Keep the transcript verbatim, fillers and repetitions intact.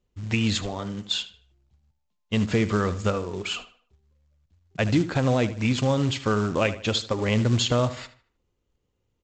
these ones in favor of those. I do kind of like these ones for like just the random stuff.